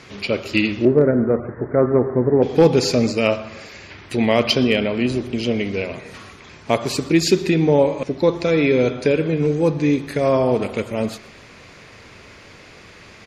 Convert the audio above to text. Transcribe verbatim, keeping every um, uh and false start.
čak i uveren da se pokazao kao vrlo podesan za tumačenje i analizu književnih dela. Ako se prisjetimo, Foucault taj termin uvodi kao, dakle, Francuski